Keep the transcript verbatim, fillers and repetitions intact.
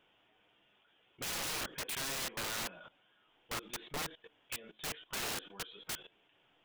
Mayor Petronivana was dismissed and six players were suspended.